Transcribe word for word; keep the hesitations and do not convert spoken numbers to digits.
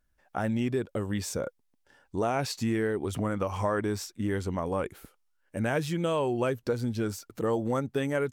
I needed a reset. Last year was one of the hardest years of my life. And as you know, life doesn't just throw one thing at a